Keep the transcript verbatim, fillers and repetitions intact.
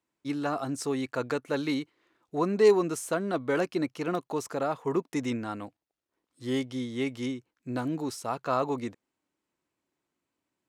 ಇಲ್ಲ ಅನ್ಸೋ ಈ ಕಗ್ಗತ್ಲಲ್ಲಿ ಒಂದೇ ಒಂದ್ ಸಣ್ಣ ಬೆಳಕಿನ ಕಿರಣಕ್ಕೋಸ್ಕರ ಹುಡುಕ್ತಿದೀನ್ ನಾನು, ಏಗಿ ಏಗಿ ನಂಗೂ ಸಾಕಾಗೋಗಿದೆ.